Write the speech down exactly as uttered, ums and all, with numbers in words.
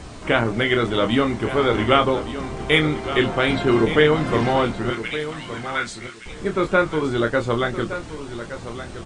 Cajas negras del avión que fue derribado en el país europeo, informó el señor. Mientras tanto, desde la Casa Blanca,